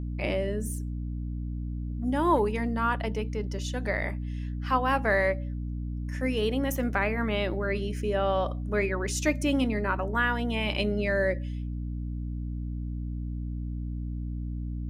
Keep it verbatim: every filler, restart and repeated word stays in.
is no, you're not addicted to sugar. However, creating this environment where you feel, where you're restricting and you're not allowing it, and you're